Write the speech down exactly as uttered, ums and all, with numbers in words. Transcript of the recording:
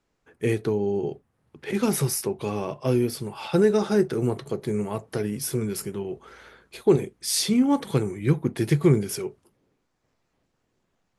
えっと、ペガサスとか、ああいうその羽が生えた馬とかっていうのもあったりするんですけど、結構ね、神話とかにもよく出てくるんですよ。